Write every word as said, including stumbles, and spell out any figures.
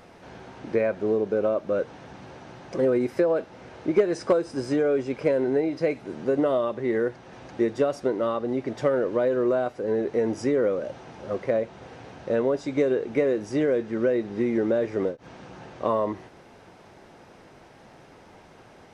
dabbed a little bit up, but anyway, you fill it, you get as close to zero as you can, and then you take the, the knob here, the adjustment knob, and you can turn it right or left and, and zero it, okay? And once you get it, get it zeroed, you're ready to do your measurement. Um,